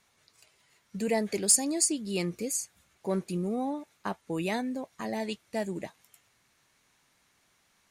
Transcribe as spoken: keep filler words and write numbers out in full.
Durante los años siguientes, continuó apoyando a la dictadura.